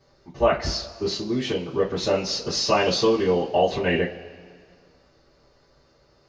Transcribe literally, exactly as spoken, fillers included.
Complex. The solution represents a sinusoidal alternating